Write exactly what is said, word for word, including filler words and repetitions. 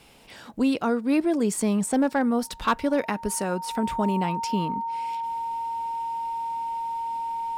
We are re-releasing some of our most popular episodes from twenty nineteen.